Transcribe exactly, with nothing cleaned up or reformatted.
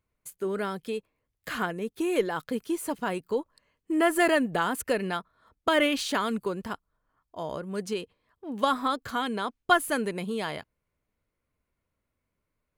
Restaurant के खाने के इलाके की सफाई को नज़रअंदाज करना परेशान कुन था और मुझे वहाँ खाना पसंद नहीं आया।